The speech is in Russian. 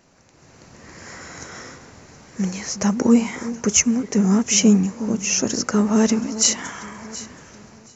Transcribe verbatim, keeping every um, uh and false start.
мне с тобой почему ты вообще не хочешь разговаривать